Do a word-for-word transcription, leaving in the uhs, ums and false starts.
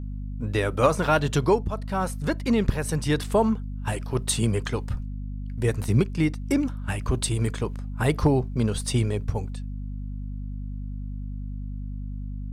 Der Börsenradio To Go Podcast wird Ihnen präsentiert vom Heiko Theme Club. Werden Sie Mitglied im Heiko Theme Club. heiko Theme punkt